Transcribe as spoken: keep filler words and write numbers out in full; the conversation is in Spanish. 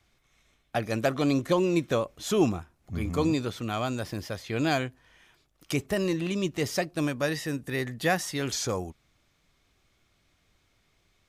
al cantar con Incógnito suma, porque uh-huh. Incógnito es una banda sensacional que está en el límite exacto, me parece, entre el jazz y el soul.